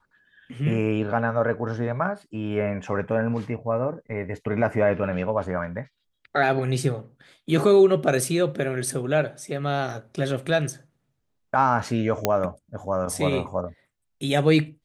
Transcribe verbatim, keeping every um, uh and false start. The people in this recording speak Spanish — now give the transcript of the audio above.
Uh-huh. eh, ir ganando recursos y demás, y en, sobre todo en el multijugador, eh, destruir la ciudad de tu enemigo, básicamente. Ah, buenísimo. Yo juego uno parecido, pero en el celular. Se llama Clash of Clans. Ah, sí, yo he jugado, he jugado, he jugado, he Sí. jugado. Y ya voy